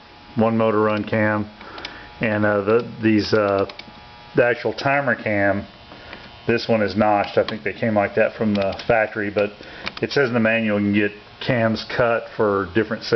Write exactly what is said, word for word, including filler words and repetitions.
one motor run cam, and uh, the these uh, the actual timer cam, this one is notched. I think they came like that from the factory, but it says in the manual you can get cams cut for different